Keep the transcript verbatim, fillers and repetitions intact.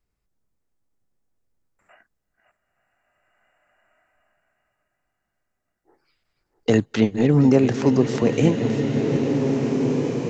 El primer mundial de fútbol fue en